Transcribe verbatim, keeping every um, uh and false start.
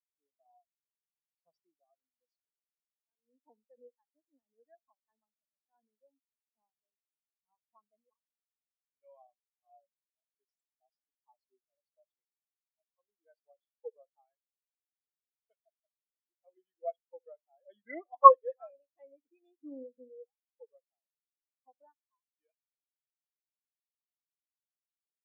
คือแบบชอบสตีฟ จ็อบส์เป็น industry อันนี้ผมจะมีโอกาสพูดถึงในเรื่องของการวางแผนแล้วก็ในเรื่องในความเป็นหลัก You know, um, uh, this last this past week I was watching. Um, how many of you guys watch Cobra Kai? How many of you watch Cobra Kai? Oh, you do? Oh, yeah. ใครในที่นี้ดูดู Cobra Kai. Cobra Kai. Yeah.